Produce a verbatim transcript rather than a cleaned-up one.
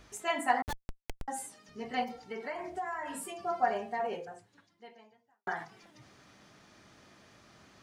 Extensa de treinta y cinco a cuarenta arepas, depende del tamaño.